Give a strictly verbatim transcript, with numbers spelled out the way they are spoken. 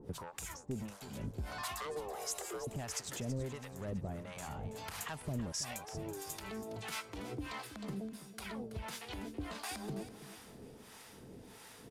The podcast is generated and read by an A I. Have fun listening.